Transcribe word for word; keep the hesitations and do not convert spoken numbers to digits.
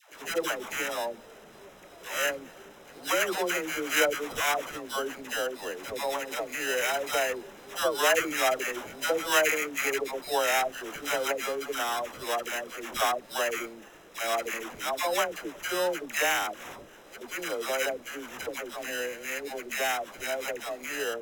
to my channel, and they're going to enjoy this awesome virgin territory. So I want to come here as I start writing the automation. It doesn't write any data before or after. Since I let those analysis, it automatically stops writing my automation. Now, if I want to fill the gaps between those, all I have to do is simply come here and enable the gaps, and as I come here,